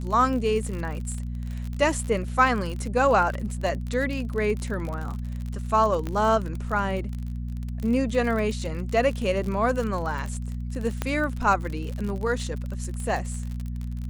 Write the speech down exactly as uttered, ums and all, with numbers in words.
long days and nights, destined finally to go out into that dirty gray turmoil, to follow love and pride. A new generation dedicated more than the last to the fear of poverty and the worship of success.